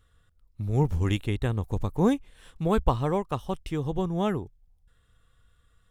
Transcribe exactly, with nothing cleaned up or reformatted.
মোৰ ভৰিকেইটা নকঁপাকৈ মই পাহাৰৰ কাষত থিয় হ'ব নোৱাৰোঁ।